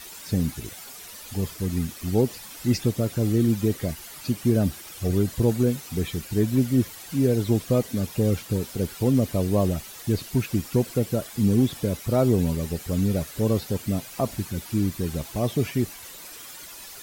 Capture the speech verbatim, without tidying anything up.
centri. Gospodin Voc isto така veli дека, citiram, овој проблем беше предвидлив и е резултат на тоа што претходната влада ја спушти топката и не успеа правилно да го планира порастот на апликациите за пасоши,